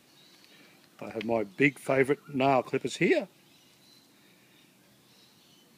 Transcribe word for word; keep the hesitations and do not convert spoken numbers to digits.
I have my big favourite nail clippers here.